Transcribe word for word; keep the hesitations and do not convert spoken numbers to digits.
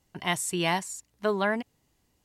S C S, the learning